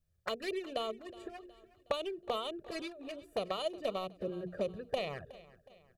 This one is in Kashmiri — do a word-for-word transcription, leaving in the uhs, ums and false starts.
अगर یہِ لاگو چھُ پنُن پان کٔرِو یِم سوال جواب دِنہٕ خٲطرٕ تیار